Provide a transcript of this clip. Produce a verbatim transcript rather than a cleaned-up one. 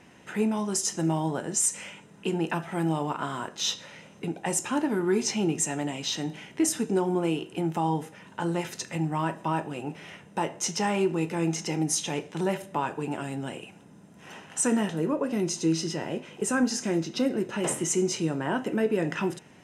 Premolars to the molars in the upper and lower arch. As part of a routine examination, this would normally involve a left and right bite wing, but today we're going to demonstrate the left bite wing only. So Natalie, what we're going to do today is I'm just going to gently place this into your mouth. It may be uncomfortable.